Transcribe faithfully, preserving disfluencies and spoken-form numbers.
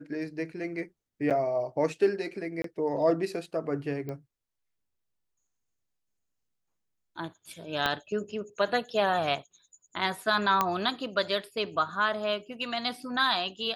Place देख लेंगे या हॉस्टल देख लेंगे तो और भी सस्ता पड़ जाएगा। अच्छा यार, क्योंकि पता क्या है, ऐसा ना हो ना कि बजट से बाहर है, क्योंकि मैंने सुना है कि